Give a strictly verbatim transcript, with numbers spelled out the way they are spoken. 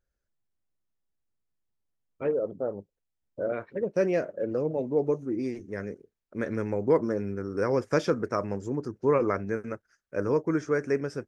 ايوه انا فاهم. آه، حاجة تانية اللي هو موضوع برضو إيه يعني، م- من موضوع من اللي هو الفشل بتاع منظومة الكورة اللي عندنا، اللي هو كل شوية تلاقي مثلا